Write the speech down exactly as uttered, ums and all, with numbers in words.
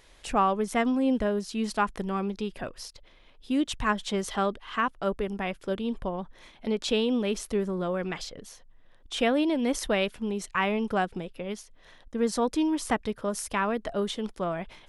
trawl resembling those used off the Normandy coast. Huge pouches held half open by a floating pole and a chain laced through the lower meshes. Trailing in this way from these iron glove makers, the resulting receptacles scoured the ocean floor